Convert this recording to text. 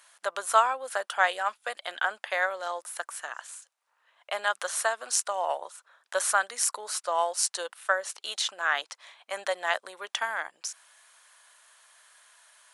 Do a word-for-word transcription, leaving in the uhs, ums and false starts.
The bazaar was a triumphant and unparalleled success, and of the seven stalls, the Sunday school stall stood first each night in the nightly returns.